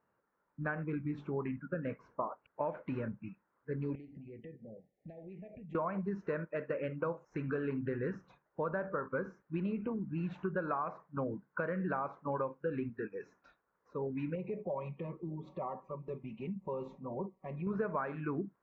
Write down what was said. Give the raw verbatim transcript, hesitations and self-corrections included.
none will be stored into the next part of T M P, the newly created node. Now we have to join this temp at the end of single linked list. For that purpose, we need to reach to the last node, current last node of the linked list. So we make a pointer to start from the begin, first node, and use a while loop